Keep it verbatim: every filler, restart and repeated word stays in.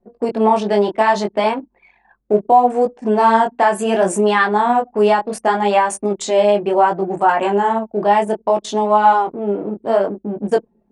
които може да ни кажете по повод на тази размяна, която стана ясно, че е била договаряна, кога е започнала,